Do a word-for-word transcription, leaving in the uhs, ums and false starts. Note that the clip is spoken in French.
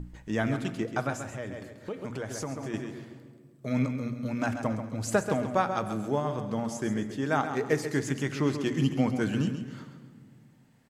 Et il y a un autre truc qui est Avast Health, donc la santé. On, on, on attend, on ne s'attend pas à vous voir dans ces métiers-là. Et est-ce que c'est quelque chose qui est uniquement aux États-Unis ?